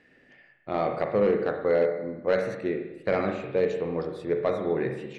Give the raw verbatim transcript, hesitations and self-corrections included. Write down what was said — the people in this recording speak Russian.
который как бы российская сторона считает, что может себе позволить сейчас.